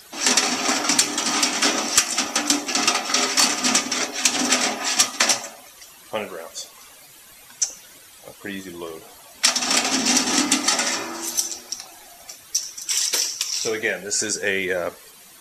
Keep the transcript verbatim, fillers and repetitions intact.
one hundred rounds. Pretty easy to load. So again, this is a uh,